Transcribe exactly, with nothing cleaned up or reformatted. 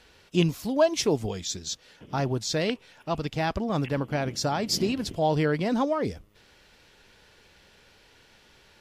influential voices, I would say, up at the Capitol on the Democratic side. Steve, it's Paul here again. How are you?